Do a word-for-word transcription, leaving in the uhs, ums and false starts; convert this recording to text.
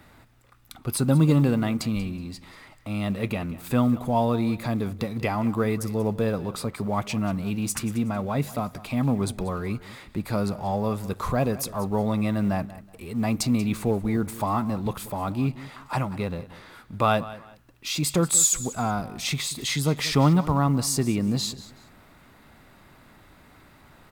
But so then we get into the nineteen eighties, and again, film quality kind of d- downgrades a little bit. It looks like you're watching on eighties T V. My wife thought the camera was blurry because all of the credits are rolling in in that nineteen eighty-four weird font, and it looked foggy. I don't get it. But she starts, uh, she, she's like showing up around the city, and this...